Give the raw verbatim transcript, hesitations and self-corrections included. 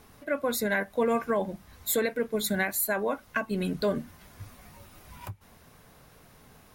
Proporcionar color rojo, suele proporcionar sabor a pimentón.